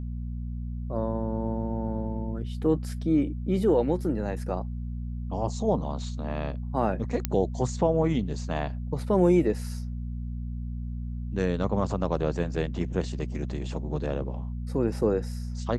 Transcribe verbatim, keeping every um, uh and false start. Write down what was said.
あー、一月以上は持つんじゃないですか？ああ、そうなんですね。はい。結構コスパもいいんですね。コスパもいいです。で、中村さんの中では全然リフレッシュできるという食後であれば。そうです、そうです。最